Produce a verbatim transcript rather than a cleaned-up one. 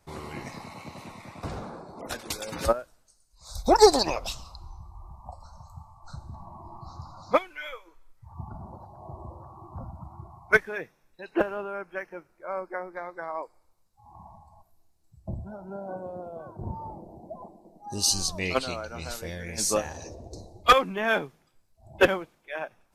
What? Oh no! Quickly, hit that other objective. Go, go, go, go. Oh no. This is making oh, no, me very sad. Oh no! That was God.